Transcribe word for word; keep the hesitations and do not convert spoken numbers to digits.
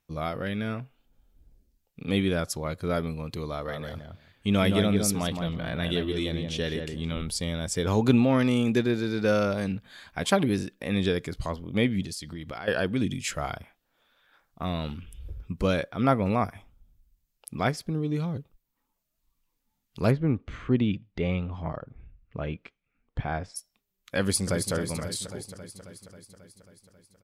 a lot right now. Maybe that's why, because I've been going through a lot right, right now. now. You know, you I know, get I on get this mic and, and I get really energetic, energetic. You know what I'm saying? I say, oh, good morning, da da da da da. And I try to be as energetic as possible. Maybe you disagree, but I, I really do try. Um, But I'm not going to lie. Life's been really hard. Life's been pretty dang hard. Like, past, ever since I started going back to school.